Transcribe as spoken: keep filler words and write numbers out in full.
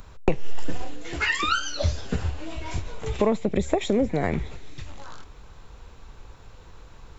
Просто представь, что мы знаем.